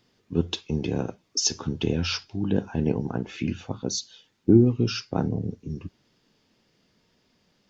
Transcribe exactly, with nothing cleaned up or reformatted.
Wird in der Sekundärspule eine um ein Vielfaches höhere Spannung induziert.